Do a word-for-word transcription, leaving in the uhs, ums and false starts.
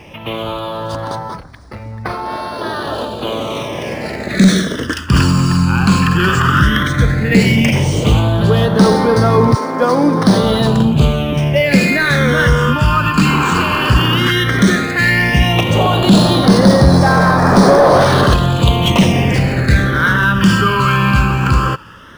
just reached a place where the willows don't bend. There's not much more to be said. It's the time for the end. I'm going. I'm going.